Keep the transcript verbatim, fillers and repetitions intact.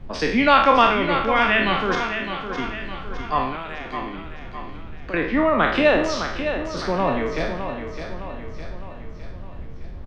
I'll say, if you knock on my door before I've had my first, I'm not happy. But if you're one of my kids, what's going on? You okay?